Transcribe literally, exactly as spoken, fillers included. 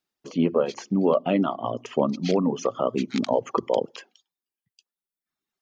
jeweils nur einer Art von Monosacchariden aufgebaut.